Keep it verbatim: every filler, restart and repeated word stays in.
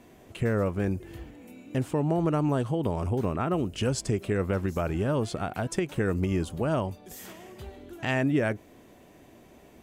care of. And and for a moment, I'm like, hold on, hold on. I don't just take care of everybody else. I, I take care of me as well. And yeah,